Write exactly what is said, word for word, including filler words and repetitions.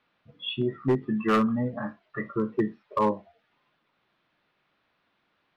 She flew to Germany as a decorative doll.